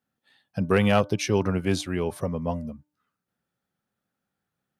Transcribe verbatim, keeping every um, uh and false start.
and bring out the children of Israel from among them.